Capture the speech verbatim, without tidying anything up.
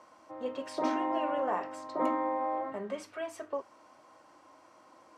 yet extremely relaxed, and this principle